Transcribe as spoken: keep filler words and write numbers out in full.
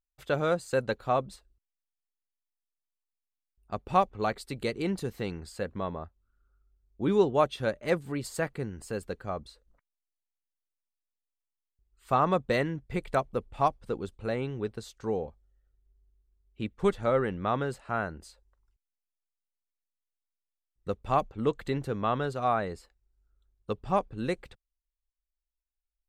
After her, said the cubs. A pup likes to get into things, said Mama. We will watch her every second, says the cubs. Farmer Ben picked up the pup that was playing with the straw. He put her in Mama's hands. The pup looked into Mama's eyes. The pup licked